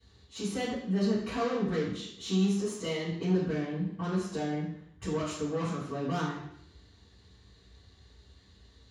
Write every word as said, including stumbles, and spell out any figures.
She said that at Cowan Bridge she used to stand in the burn on a stone to watch the water flow by.